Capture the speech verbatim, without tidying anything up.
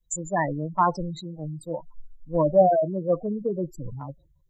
是在研发中心工作。我的那个工作的组呢，